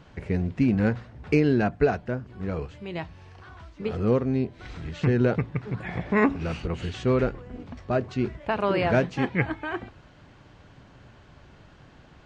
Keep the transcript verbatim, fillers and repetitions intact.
Argentina, en La Plata. Mirá vos. Mirá. Adorni, Gisela, la profesora, Pachi, está rodeada. Gachi.